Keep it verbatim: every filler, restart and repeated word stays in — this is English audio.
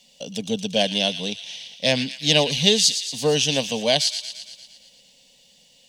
The Good, the Bad, and the Ugly. And, you know, his version of the West